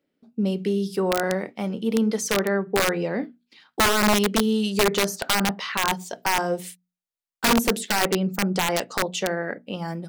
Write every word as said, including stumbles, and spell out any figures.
Maybe you're an eating disorder warrior, or maybe you're just on a path of unsubscribing from diet culture and